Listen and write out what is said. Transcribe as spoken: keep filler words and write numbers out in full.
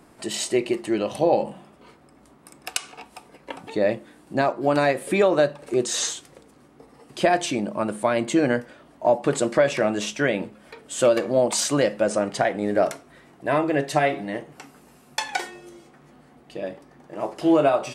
to stick it through the hole. Okay, now when I feel that it's catching on the fine tuner, I'll put some pressure on the string so that it won't slip as I'm tightening it up. Now I'm going to tighten it. Okay, and I'll pull it out just